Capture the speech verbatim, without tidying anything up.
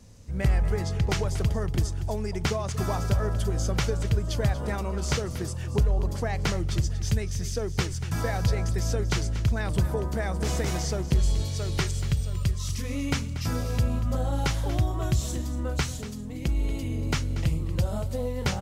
Mad rich, but what's the purpose? Only the gods can watch the earth twist. I'm physically trapped down on the surface with all the crack merchants, snakes and serpents, foul jakes that search us, clowns with four pounds, this ain't a circus. Circus, circus. Street dreamer, oh mercy, mercy me, ain't nothing I